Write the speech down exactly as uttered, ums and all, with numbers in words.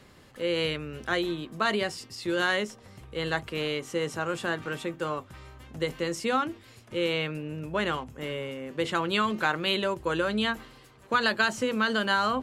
Eh, hay varias ciudades en las que se desarrolla el proyecto de extensión. Eh, bueno, eh, Bella Unión, Carmelo, Colonia, Juan Lacase, Maldonado